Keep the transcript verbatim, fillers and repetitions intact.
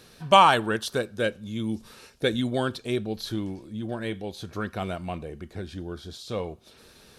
by, Rich, that that you that you weren't able to you weren't able to drink on that Monday because you were just so